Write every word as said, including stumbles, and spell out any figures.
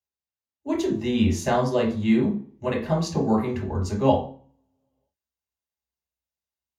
Which of these sounds like you when it comes to working towards a goal?